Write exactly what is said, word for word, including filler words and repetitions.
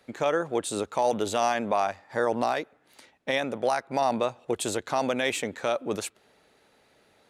cutter, which is a call designed by Harold Knight, and the Black Mamba, which is a combination cut with a